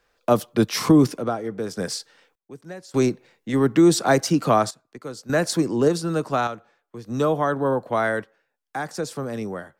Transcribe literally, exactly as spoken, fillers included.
of the truth about your business. With NetSuite, you reduce I T costs because NetSuite lives in the cloud with no hardware required, access from anywhere.